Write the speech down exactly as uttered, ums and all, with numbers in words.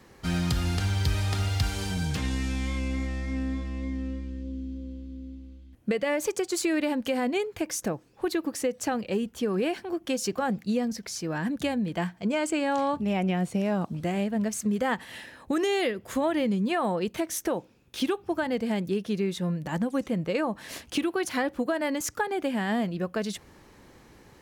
매달 셋째 주 수요일에 함께하는 텍스톡, 호주국세청 에이티오의 한국계 직원 이양숙 씨와 함께합니다. 안녕하세요. 네, 안녕하세요. 네, 반갑습니다. 오늘 구월에는요, 이 텍스톡 기록 보관에 대한 얘기를 좀 나눠볼 텐데요. 기록을 잘 보관하는 습관에 대한 이 몇 가지